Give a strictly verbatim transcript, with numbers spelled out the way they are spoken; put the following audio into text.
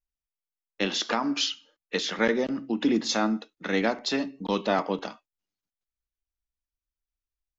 Els camps es reguen utilitzant regatge gota a gota.